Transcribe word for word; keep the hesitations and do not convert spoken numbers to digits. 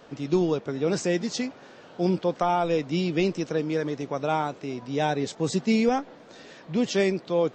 ventidue per il Lione sedici, un totale di ventitremila metri quadrati di area espositiva, duecento